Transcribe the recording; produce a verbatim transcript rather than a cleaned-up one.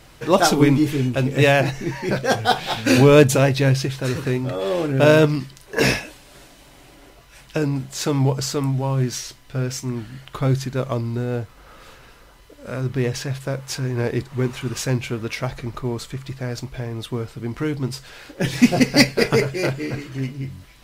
Lots that of wind. Think, and yeah, words, I Joseph, that thing. Oh no. Um, and some some wise person quoted on uh, uh, the B S F that uh, you know it went through the centre of the track and caused fifty thousand pounds worth of improvements.